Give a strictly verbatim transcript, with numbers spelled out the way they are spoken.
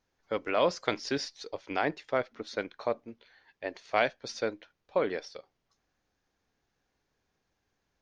Her blouse consists of ninety-five percent cotton and five percent polyester.